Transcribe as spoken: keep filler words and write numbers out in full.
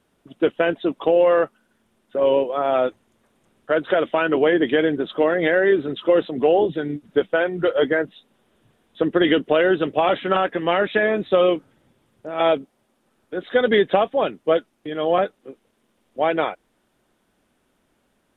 defensive core. So uh, Preds got to find a way to get into scoring areas and score some goals and defend against some pretty good players in Pastrnak and Marchand. So uh, it's going to be a tough one. But you know what? Why not?